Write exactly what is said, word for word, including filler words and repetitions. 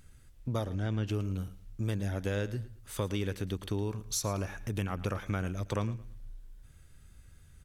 برنامج من إعداد فضيلة الدكتور صالح بن عبد الرحمن الأطرم،